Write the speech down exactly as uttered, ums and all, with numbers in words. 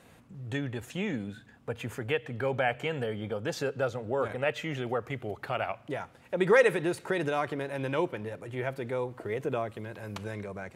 do diffuse, but you forget to go back in there. You go, this doesn't work, yeah. and that's usually where people will cut out. Yeah, it'd be great if it just created the document and then opened it, but you have to go create the document and then go back